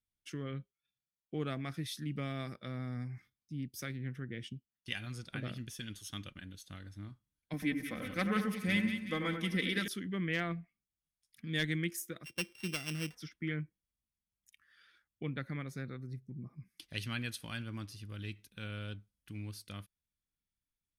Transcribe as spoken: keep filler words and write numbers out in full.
oder mache ich lieber äh, die Psychic Interrogation? Die anderen sind eigentlich oder? ein bisschen interessanter am Ende des Tages, ne? Auf jeden Fall. Gerade Wrath of Kane, weil man geht ja eh dazu über, mehr, mehr gemixte Aspekte der Einheit zu spielen. Und da kann man das halt relativ gut machen. Ja, ich meine jetzt vor allem, wenn man sich überlegt, äh, du musst da